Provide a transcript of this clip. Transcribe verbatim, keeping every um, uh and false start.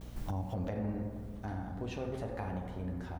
อ๋อผมเป็นผู้ช่วยผู้จัดการอีกทีหนึ่งครับ